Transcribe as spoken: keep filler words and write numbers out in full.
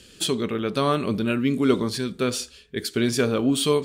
que relataban o tener vínculo con ciertas experiencias de abuso